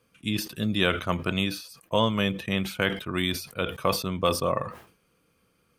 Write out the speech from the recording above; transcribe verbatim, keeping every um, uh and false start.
East India Companies all maintained factories at Cossimbazar.